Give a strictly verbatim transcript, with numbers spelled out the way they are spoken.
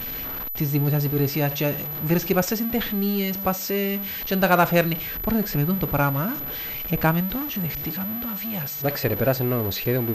της δημόσιας υπηρεσίας και βρίσκει πας σε συντεχνίες, πας σε... και δεν τα καταφέρνει. Πρόσεξε με το πράγμα, έκαμε το και δεχτήκαμε το αβίαστα. Εντάξει ρε, πέρασε ένα νομοσχέδιο που